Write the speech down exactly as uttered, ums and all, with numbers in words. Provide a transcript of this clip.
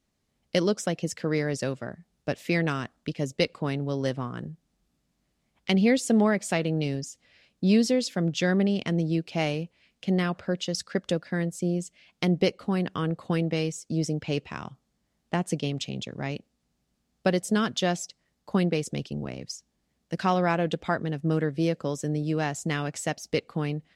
It looks like his career is over, but fear not, because Bitcoin will live on. And here's some more exciting news. Users from Germany and the U K can now purchase cryptocurrencies and Bitcoin on Coinbase using PayPal. That's a game changer, right? But it's not just Coinbase making waves. The Colorado Department of Motor Vehicles in the U S now accepts Bitcoin